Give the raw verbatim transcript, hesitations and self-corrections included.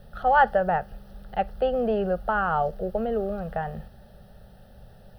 เขาอาจจะแบบ acting ดีหรือเปล่ากูก็ไม่รู้เหมือนกัน